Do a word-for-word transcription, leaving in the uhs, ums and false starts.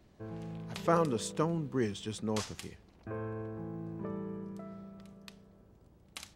I found a stone bridge just north of here.